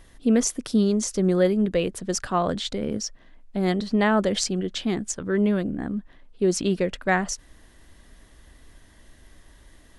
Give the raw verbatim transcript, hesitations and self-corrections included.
He missed the keen, stimulating debates of his college days, and now there seemed a chance of renewing them. He was eager to grasp.